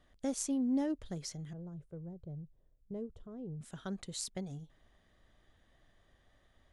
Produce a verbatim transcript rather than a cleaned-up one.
There seemed no place in her life for Reddin, no time for Hunter Spinney.